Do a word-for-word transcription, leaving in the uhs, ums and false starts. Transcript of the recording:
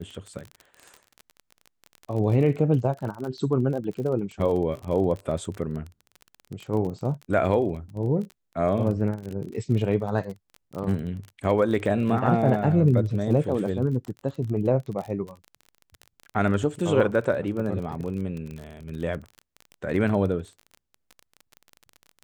الشخصيه. هو هنري كافيل ده كان عمل سوبرمان قبل كده ولا مش هو؟ هو هو بتاع سوبرمان. مش هو صح؟ لا هو هو اه اه زي انا الاسم مش غريب عليا. اه م-م. هو اللي كان انت عارف انا مع اغلب باتمان المسلسلات في او الافلام الفيلم. اللي بتتاخد من لعبه بتبقى حلوه. انا ما شفتش غير اه ده انا تقريبا اللي فكرت كده. معمول من من لعبه، تقريبا هو ده بس.